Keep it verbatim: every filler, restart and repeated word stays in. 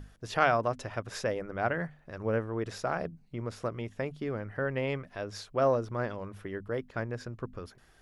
The child ought to have a say in the matter, and whatever we decide, you must let me thank you in her name as well as my own for your great kindness in proposing.